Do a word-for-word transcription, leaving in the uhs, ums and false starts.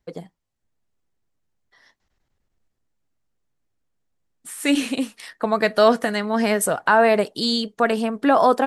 Ya. Sí, como que todos tenemos eso. A ver, y por ejemplo, otra